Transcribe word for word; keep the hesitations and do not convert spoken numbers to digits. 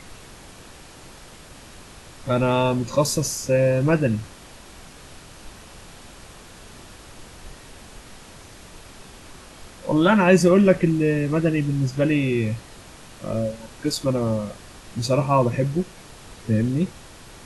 انا متخصص آه، مدني. والله انا عايز اقول لك ان مدني بالنسبه لي آه، قسم انا بصراحه بحبه، فاهمني.